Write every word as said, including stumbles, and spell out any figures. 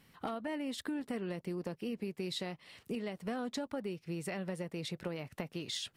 A bel- és külterületi utak építése, illetve a csapadékvíz elvezetési projektek is.